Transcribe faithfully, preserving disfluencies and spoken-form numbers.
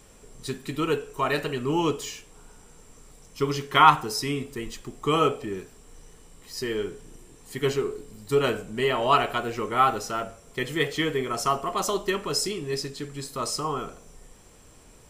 que dura quarenta minutos. Jogo de carta, assim, tem tipo Cup, que você fica, dura meia hora cada jogada, sabe? Que é divertido, é engraçado. Pra passar o tempo assim, nesse tipo de situação, é,